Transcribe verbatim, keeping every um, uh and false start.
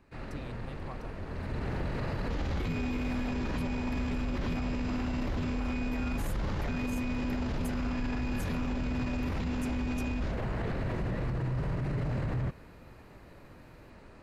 จีนไม่พอใจ